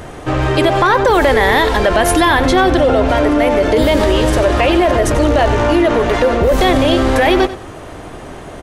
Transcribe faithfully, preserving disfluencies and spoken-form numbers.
இதை பார்த்த உடனே அந்த பஸ்ல அஞ்சாவது ரோல உட்காந்துருந்த இந்த டில்லன் ரீவ்ஸ் அவர் கையில இருந்த ஸ்கூல் பேக் கீழே போட்டுட்டு உடனே டிரைவர்